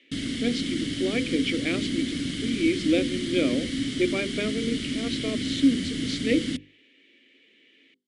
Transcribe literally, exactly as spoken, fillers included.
Rescue Flycatcher asked me to please let him know if I found any cast-off suits of the snake